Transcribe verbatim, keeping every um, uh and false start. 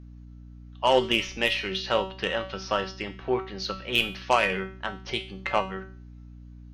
All these measures help to emphasize the importance of aimed fire and taking cover.